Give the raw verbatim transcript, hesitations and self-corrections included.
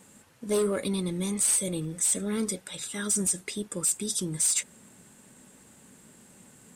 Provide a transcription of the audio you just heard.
They were in an immense setting, surrounded by thousands of people speaking a strange